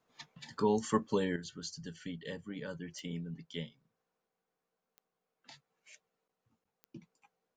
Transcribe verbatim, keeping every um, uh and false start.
The goal for players was to defeat every other team in the game.